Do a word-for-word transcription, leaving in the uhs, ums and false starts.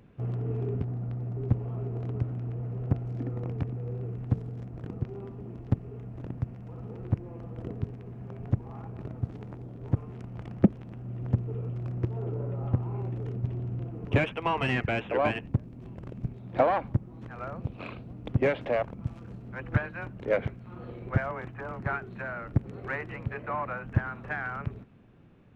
Just a moment, Ambassador Hello? Bennett. Hello? Hello? Yes, Tap. Mister President? Yes. Well, we've still got uh, raging disorders downtown.